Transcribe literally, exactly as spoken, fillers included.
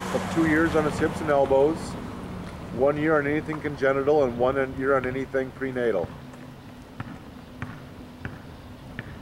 Of two years on his hips and elbows, one year on anything congenital, and one year on anything prenatal.